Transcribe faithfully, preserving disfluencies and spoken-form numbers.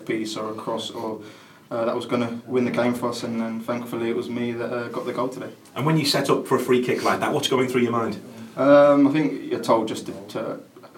piece or a cross or uh, that was going to win the game for us, and then thankfully it was me that uh, got the goal today. And when you set up for a free kick like that, what's going through your mind? Um, I think you're told just to, to